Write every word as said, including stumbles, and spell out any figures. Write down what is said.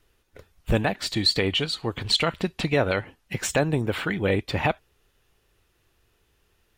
The next two stages were constructed together, extending the freeway to Hep.